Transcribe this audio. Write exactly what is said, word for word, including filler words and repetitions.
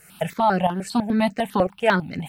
erfarna som hon möter folk i allmänhet.